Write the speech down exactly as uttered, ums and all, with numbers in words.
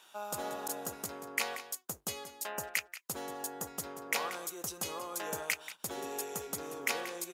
Wanna get to know ya, baby, really